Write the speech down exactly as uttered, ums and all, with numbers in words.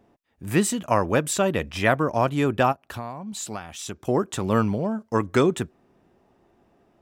Visit our website at jabberaudio dot com slash support to learn more, or go to